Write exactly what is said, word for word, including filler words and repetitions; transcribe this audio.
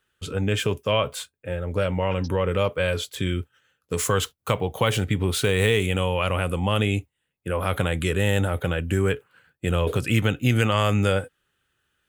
initial thoughts, and I'm glad Marlon brought it up as to the first couple of questions. People say, hey, you know, I don't have the money. You know, how can I get in? How can I do it? You know, because even even on the